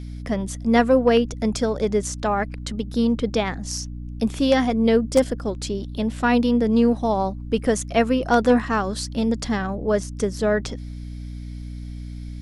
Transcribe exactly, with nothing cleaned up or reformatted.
Never wait until it is dark to begin to dance, and Thea had no difficulty in finding the new hall because every other house in the town was deserted.